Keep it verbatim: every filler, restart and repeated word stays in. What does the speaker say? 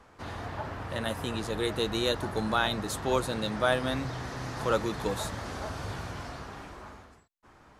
And I think it's a great idea to combine the sports and the environment for a good cause.